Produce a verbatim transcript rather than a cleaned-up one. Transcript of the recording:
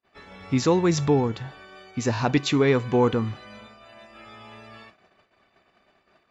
He's always bored. He's a habitué of boredom.